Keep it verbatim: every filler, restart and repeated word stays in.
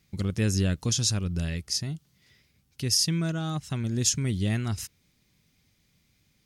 Δημοκρατίας διακόσια σαράντα έξι και σήμερα θα μιλήσουμε για ένα